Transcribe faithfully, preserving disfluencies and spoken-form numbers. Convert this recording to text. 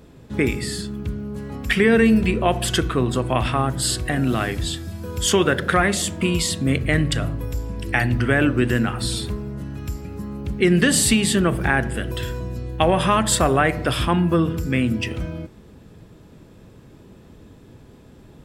pace, clearing the obstacles of our hearts and lives so that Christ's peace may enter and dwell within us. In this season of Advent, our hearts are like the humble manger.